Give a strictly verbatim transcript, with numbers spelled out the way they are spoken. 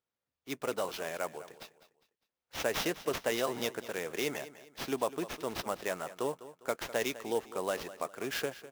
и продолжая работать. Сосед постоял некоторое время, с любопытством смотря на то, как старик ловко лазит по крыше,